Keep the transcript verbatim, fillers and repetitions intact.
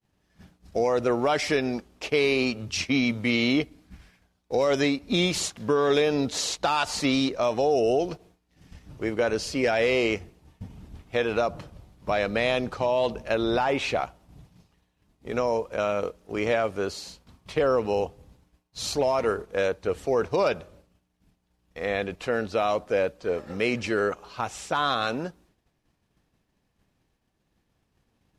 or the Russian K G B, or the East Berlin Stasi of old. We've got a C I A headed up by a man called Elisha. You know, uh, we have this terrible slaughter at uh, Fort Hood, and it turns out that uh, Major Hassan